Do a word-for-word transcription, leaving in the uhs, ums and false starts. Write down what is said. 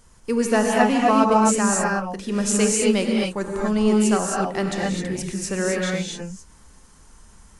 It was that heavy bobbing saddle that he must safely make before the pony itself would enter into his consideration.